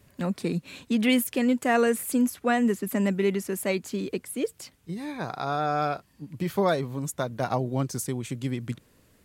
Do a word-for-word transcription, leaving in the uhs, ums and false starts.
Okay. Idris, can you tell us since when the Sustainability Society exists? Yeah. Uh, before I even start that, I want to say we should give a big